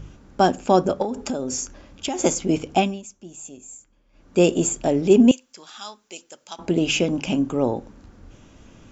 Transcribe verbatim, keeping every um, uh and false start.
But for the otters, just as with any species, there is a limit to how big the population can grow.